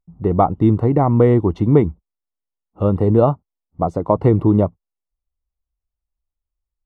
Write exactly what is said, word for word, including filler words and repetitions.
để bạn tìm thấy đam mê của chính mình. Hơn thế nữa, bạn sẽ có thêm thu nhập.